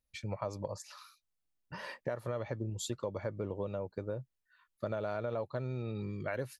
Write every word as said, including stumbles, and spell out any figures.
مش المحاسبة أصلا. تعرف إن أنا بحب الموسيقى وبحب الغنى وكده. فأنا لا- أنا لو كان عرفت